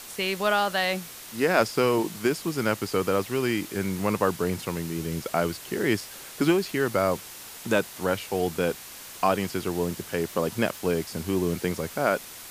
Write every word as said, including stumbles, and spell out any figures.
See, what are they? Yeah, so this was an episode that I was really in one of our brainstorming meetings. I was curious because we always hear about that threshold that audiences are willing to pay for like Netflix and Hulu and things like that.